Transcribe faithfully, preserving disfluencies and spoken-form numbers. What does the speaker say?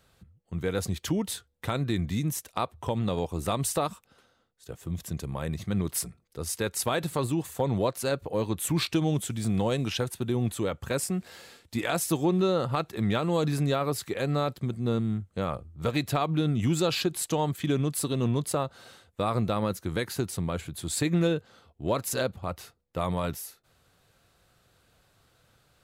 Und wer das nicht tut, kann den Dienst ab kommender Woche Samstag, das ist der fünfzehnten Mai, nicht mehr nutzen. Das ist der zweite Versuch von WhatsApp, eure Zustimmung zu diesen neuen Geschäftsbedingungen zu erpressen. Die erste Runde hat im Januar diesen Jahres geändert mit einem ja, veritablen User-Shitstorm. Viele Nutzerinnen und Nutzer waren damals gewechselt, zum Beispiel zu Signal. WhatsApp hat damals